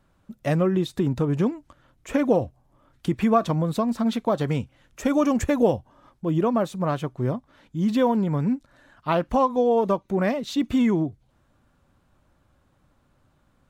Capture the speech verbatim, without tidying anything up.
애널리스트 인터뷰 중 최고, 깊이와 전문성, 상식과 재미, 최고 중 최고, 뭐 이런 말씀을 하셨고요. 이재원님은 알파고 덕분에 씨피유